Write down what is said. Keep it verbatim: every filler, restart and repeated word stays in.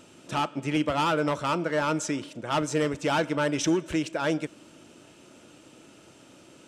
Da hatten die Liberalen noch andere Ansichten. Da haben sie nämlich die allgemeine Schulpflicht eingeführt.